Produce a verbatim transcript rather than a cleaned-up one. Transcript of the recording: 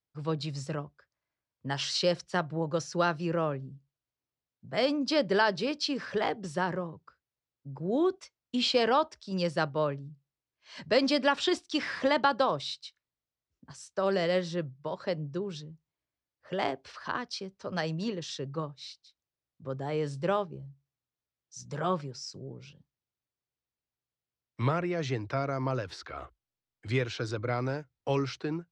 gwodzi wzrok. Nasz siewca błogosławi roli. Będzie dla dzieci chleb za rok. Głód i sierotki nie zaboli. Będzie dla wszystkich chleba dość. Na stole leży bochen duży. Chleb w chacie to najmilszy gość, bo daje zdrowie, zdrowiu służy. Maria Ziętara-Malewska. Wiersze zebrane Olsztyn,